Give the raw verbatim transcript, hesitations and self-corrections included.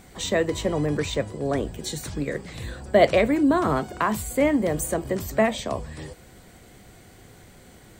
I'll show the channel membership link. It's just weird. But every month I send them something special.